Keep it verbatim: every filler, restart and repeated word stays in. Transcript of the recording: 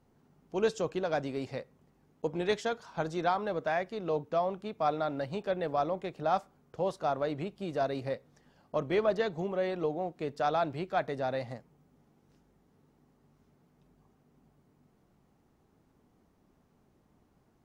Police चौकी लगा दी गई है। उप निरीक्षक हरजीराम ने बताया कि लॉकडाउन की पालना नहीं करने वालों के खिलाफ ठोस कार्रवाई भी की जा रही है और बेवजह घूम रहे लोगों के चालान भी काटे जा रहे हैं।